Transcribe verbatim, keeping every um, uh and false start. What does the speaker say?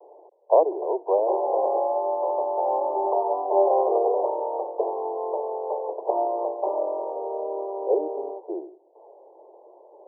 Audio brand. A B C.